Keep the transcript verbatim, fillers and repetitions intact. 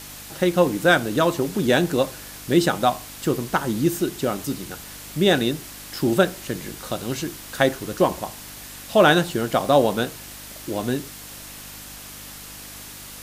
Take exam 的要求不严格，没想到就这么大意一次，就让自己呢面临处分，甚至可能是开除的状况。后来呢，学生找到我们，我们